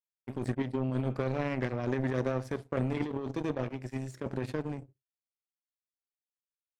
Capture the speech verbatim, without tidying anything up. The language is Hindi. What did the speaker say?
कुछ भी जो मन कर रहे हैं, घर वाले भी ज़्यादा सिर्फ पढ़ने के लिए बोलते थे, बाकी किसी चीज़ का प्रेशर नहीं।